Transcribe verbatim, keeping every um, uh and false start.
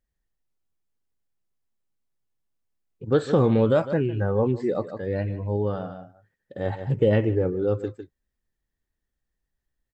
بص، هو الموضوع كان رمزي اكتر، يعني ما هو آه، حاجه يعني بيعملوها في الفيلم.